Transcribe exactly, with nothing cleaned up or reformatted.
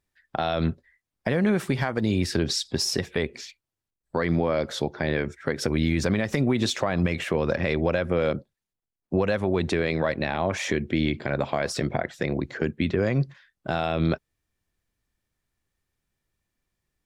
Um, I don't know if we have any sort of specific frameworks or kind of tricks that we use. I mean, I think we just try and make sure that, hey, whatever whatever we're doing right now should be kind of the highest impact thing we could be doing. Um,